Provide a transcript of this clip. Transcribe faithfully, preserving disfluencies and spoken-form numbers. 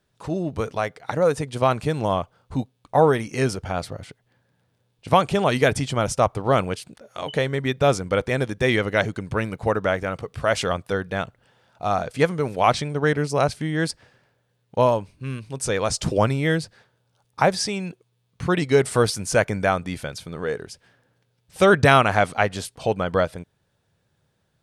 cool, but like I'd rather take Javon Kinlaw, who already is a pass rusher. Javon Kinlaw, you got to teach him how to stop the run, which, okay, maybe it doesn't. But at the end of the day, you have a guy who can bring the quarterback down and put pressure on third down. Uh, if you haven't been watching the Raiders the last few years, well, hmm, let's say last twenty years, I've seen pretty good first and second down defense from the Raiders. Third down, I have I just hold my breath. And